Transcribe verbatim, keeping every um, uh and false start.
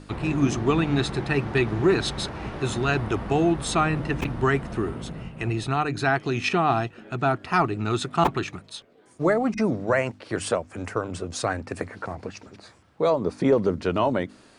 whose willingness to take big risks has led to bold scientific breakthroughs, and he's not exactly shy about touting those accomplishments. Where would you rank yourself in terms of scientific accomplishments? Well, in the field of genomics,